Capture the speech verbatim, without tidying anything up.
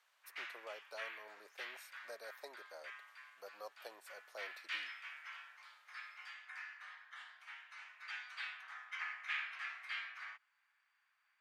It's me to write down only things that I think about, but not things I plan to do.